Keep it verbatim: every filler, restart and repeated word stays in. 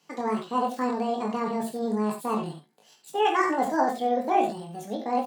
Black had its final day of downhill skiing last Saturday. Spirit Mountain was closed through Thursday of this week, but